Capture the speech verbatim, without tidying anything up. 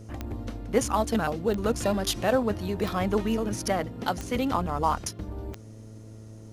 This Altima would look so much better with you behind the wheel instead of sitting on our lot.